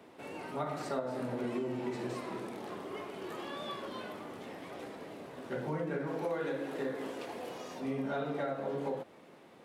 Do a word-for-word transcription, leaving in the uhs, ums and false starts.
maksaa sinulle julkisesti. Ja kun te rukoilette, niin älkää olko